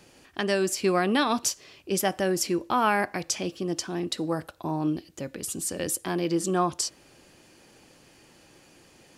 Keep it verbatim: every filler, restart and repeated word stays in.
And those who are not is that those who are are taking the time to work on their businesses. And it is not